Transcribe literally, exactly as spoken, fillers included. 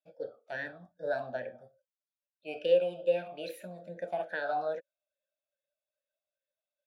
Куттаан ылан барбыт. Түөкэ эрэйдээх биир сыҥҥытын кытары хаалаҥ